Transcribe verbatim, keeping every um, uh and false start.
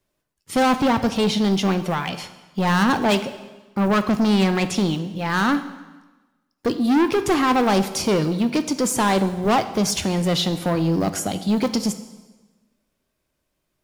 Fill out the application and join Thrive, yeah? Like, or work with me or my team, yeah? But you get to have a life too. You get to decide what this transition for you looks like. You get to just